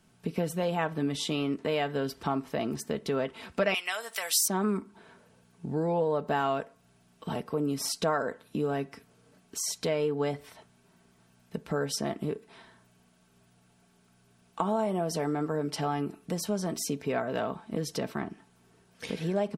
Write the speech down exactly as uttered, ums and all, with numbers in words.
because they have the machine, they have those pump things that do it. But I know that there's some rule about, like, when you start, you, like, stay with the person who... All I know is I remember him telling... This wasn't C P R, though. It was different. But he, like,